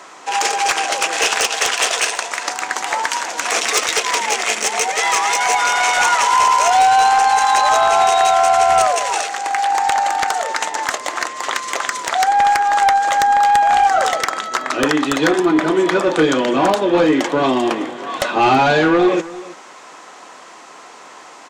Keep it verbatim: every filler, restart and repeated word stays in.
Ladies and gentlemen, coming to the field all the way from Hiram.